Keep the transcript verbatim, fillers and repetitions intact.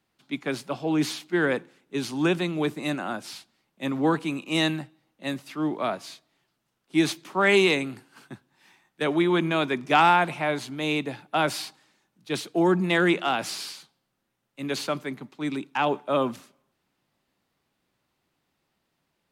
because the Holy Spirit is living within us and working in and through us. He is praying that we would know that God has made us, just ordinary us, into something completely out of